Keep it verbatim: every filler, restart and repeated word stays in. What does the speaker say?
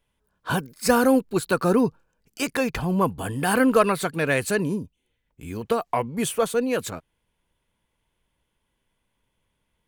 हजारौँ पुस्तकहरू एकै ठाउँमा भण्डारण गर्न सक्ने रहेछ नि। यो त अविश्वसनीय छ!